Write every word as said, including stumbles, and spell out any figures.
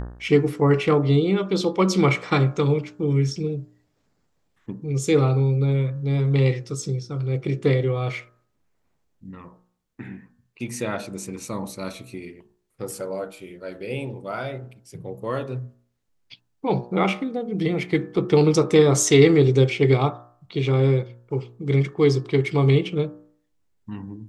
chego forte em alguém, a pessoa pode se machucar. Então, tipo, isso não, não sei lá, não, não é, não é mérito, assim, sabe? Não é critério, eu acho. Não. O que que você acha da seleção? Você acha que o Ancelotti vai bem, não vai? O que que você concorda? Bom, eu acho que ele deve bem, acho que pelo menos até a semi ele deve chegar, o que já é, pô, grande coisa, porque ultimamente, né? Uhum.